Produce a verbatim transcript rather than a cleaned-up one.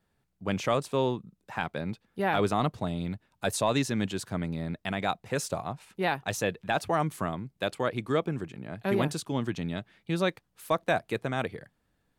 When Charlottesville happened, yeah. I was on a plane. I saw these images coming in, and I got pissed off. Yeah. I said, that's where I'm from. That's where I, he grew up in Virginia. Oh, he yeah. went to school in Virginia. He was like, fuck that. Get them out of here.